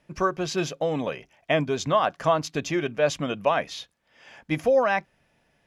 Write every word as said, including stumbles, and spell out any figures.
purposes only and does not constitute investment advice. Before act